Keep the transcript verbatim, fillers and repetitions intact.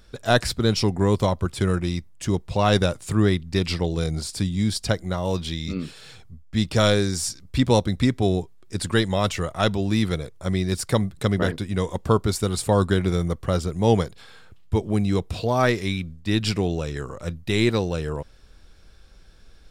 exponential growth opportunity to apply that through a digital lens, to use technology, mm. because people helping people, it's a great mantra. I believe in it. I mean, it's come coming right. back to, you know, a purpose that is far greater than the present moment. But when you apply a digital layer, a data layer,